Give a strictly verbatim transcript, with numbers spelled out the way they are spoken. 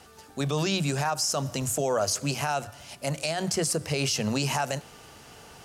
We believe you have something for us. We have an anticipation. We have an